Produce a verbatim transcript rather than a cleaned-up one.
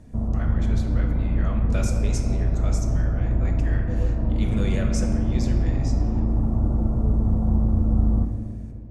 primary source of revenue. Your own, that's basically your customer, right? Like you're, even though you have a separate user base.